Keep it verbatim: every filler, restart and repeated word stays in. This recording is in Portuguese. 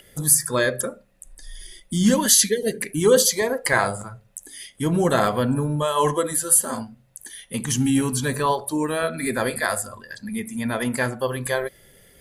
de bicicleta e eu a chegar a, e eu a chegar a casa. Eu morava numa urbanização em que os miúdos naquela altura ninguém estava em casa, aliás, ninguém tinha nada em casa para brincar.